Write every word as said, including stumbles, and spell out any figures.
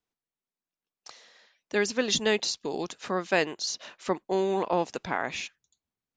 There is a village notice board for events from all of the parish.